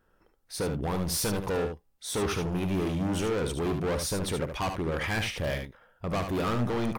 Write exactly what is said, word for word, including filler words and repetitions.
said one cynical social media user as Weibo censored a popular hashtag about the ongoing